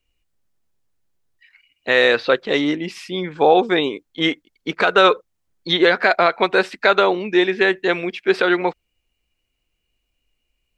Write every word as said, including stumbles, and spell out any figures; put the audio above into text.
É, só que aí eles se envolvem e, e cada. E aca- acontece que cada um deles é, é muito especial de alguma